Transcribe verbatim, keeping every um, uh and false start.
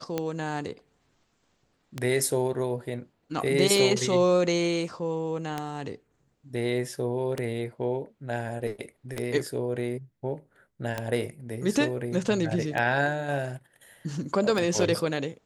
Jonare. Desorogen, No, desore, desorejonare. desorejonare, Eh, desorejonare, ¿viste? No es tan desorejonare. difícil. Ah, ¿Cuánto me vamos. desorejonare?